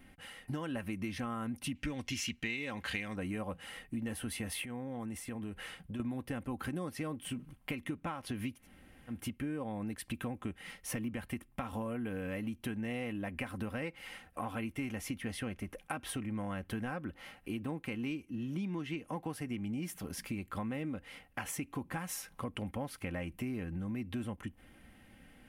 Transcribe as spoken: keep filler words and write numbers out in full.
Non, elle l'avait déjà un petit peu anticipé, en créant d'ailleurs une association, en essayant de, de monter un peu au créneau, en essayant de, quelque part de se victimiser un petit peu en expliquant que sa liberté de parole, euh, elle y tenait, elle la garderait. En réalité, la situation était absolument intenable et donc elle est limogée en Conseil des ministres, ce qui est quand même assez cocasse quand on pense qu'elle a été nommée deux ans plus tard.